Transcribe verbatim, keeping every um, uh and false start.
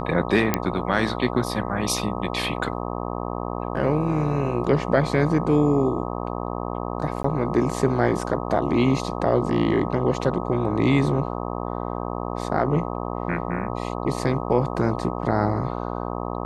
Tem a dele e tudo mais. O que que você mais se identifica? Eu hum, gosto bastante do da forma dele ser mais capitalista e tal, e eu não gostar do comunismo, sabe? Uhum. Isso é importante para